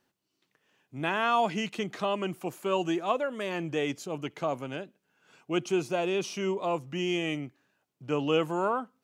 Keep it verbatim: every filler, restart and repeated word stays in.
Now he can come and fulfill the other mandates of the covenant, which is that issue of being deliverer